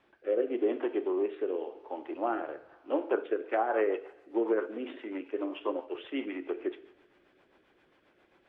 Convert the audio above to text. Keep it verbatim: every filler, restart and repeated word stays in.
era evidente che dovessero continuare, non per cercare governissimi che non sono possibili, perché